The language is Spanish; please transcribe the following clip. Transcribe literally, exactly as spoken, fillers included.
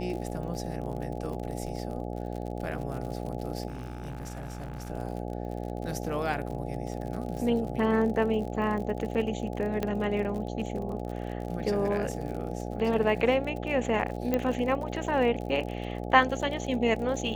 estamos en el momento preciso para mudarnos juntos y, y empezar a hacer nuestra, nuestro hogar, como quien dice, ¿no? Nuestra me familia. encanta, me encanta, te felicito, de verdad, me alegro muchísimo. Muchas Yo, gracias, Luz. Muchas de verdad, gracias. Créeme que, o sea, me fascina mucho saber que tantos años sin vernos y,